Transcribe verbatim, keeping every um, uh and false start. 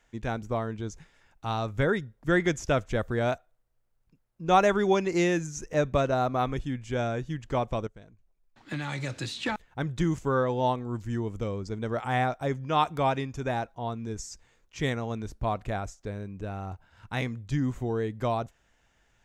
many times with oranges. Uh, very, very good stuff, Jeffrey. Uh, not everyone is, uh, but um, I'm a huge, uh, huge Godfather fan. And now I got this job. I'm due for a long review of those. I've never, I, I've not got into that on this channel and this podcast, and uh, I am due for a God.